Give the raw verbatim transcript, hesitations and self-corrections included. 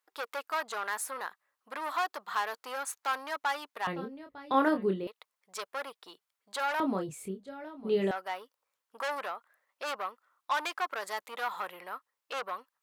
କେତେକ ଜଣାଶୁଣା ବୃହତ୍ ଭାରତୀୟ ସ୍ତନ୍ୟପାୟୀ ପ୍ରାଣୀ ଅଣଗୁଲେଟ୍ ଯେପରିକି ଜଳ ମଇଁଷି, ନୀଳଗାଈ, ଗୌର ଏବଂ ଅନେକ ପ୍ରଜାତିର ହରିଣ ଏବଂ